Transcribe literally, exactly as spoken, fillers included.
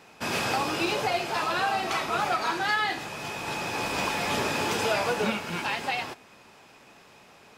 Đồng chí xây xà bao lên thành phố được cảm ơn. Tại xe.